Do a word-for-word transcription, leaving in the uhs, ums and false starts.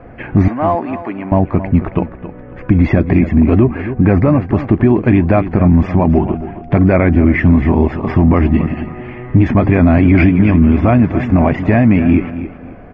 Знал и понимал как никто. В пятьдесят третьем году Газданов поступил редактором на «Свободу». Тогда радио еще называлось «Освобождение». Несмотря на ежедневную занятость новостями и